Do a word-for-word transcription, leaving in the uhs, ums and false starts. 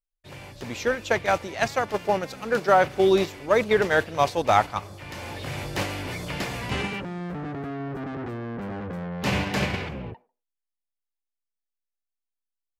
So be sure to check out the S R Performance Underdrive pulleys right here at American Muscle dot com.